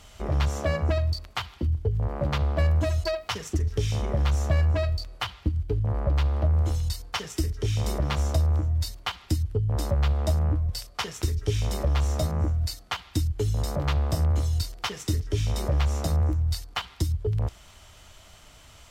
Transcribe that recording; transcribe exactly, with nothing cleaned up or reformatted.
Just a kiss. Just a kiss. Just a kiss. Just a kiss.